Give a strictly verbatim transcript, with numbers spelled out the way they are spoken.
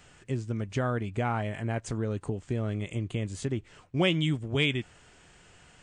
is the majority guy, and that's a really cool feeling in Kansas City when you've waited